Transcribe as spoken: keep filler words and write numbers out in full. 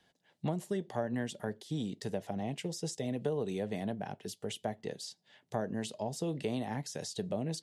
Monthly partners are key to the financial sustainability of Anabaptist Perspectives. Partners also gain access to bonus